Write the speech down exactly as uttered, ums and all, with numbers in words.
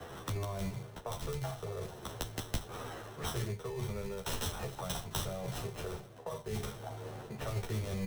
line after after receiving calls, and then the headphones themselves, which are quite big and chunky and